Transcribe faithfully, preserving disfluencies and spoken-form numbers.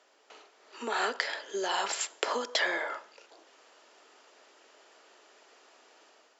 Mark loves Potter.